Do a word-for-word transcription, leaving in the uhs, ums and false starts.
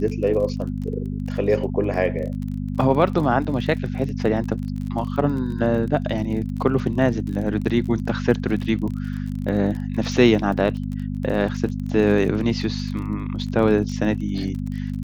اديت اللعيبه اصلا تخليه ياخد كل حاجه يعني. هو برضو ما عنده مشاكل في حته يعني انت مؤخرا لا يعني كله في النازل. رودريجو انت خسرت رودريجو آه نفسيا على الاقل، آه خسرت آه فينيسيوس مستوى السنه دي